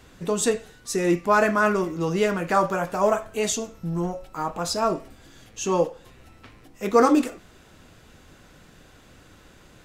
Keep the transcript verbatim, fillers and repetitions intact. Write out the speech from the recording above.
entonces se dispare más los, los días de mercado, pero hasta ahora eso no ha pasado. So, económica,